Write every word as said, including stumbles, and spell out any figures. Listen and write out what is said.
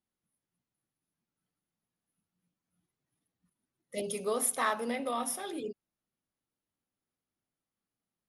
Tem que gostar do negócio ali.